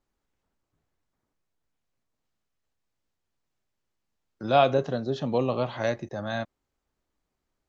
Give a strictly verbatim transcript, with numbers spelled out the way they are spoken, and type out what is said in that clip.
لا ده ترانزيشن بقول له غير حياتي تمام.